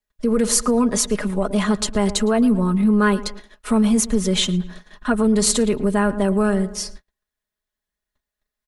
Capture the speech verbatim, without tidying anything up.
They would have scorned to speak of what they had to bear to anyone who might, from his position, have understood it without their words.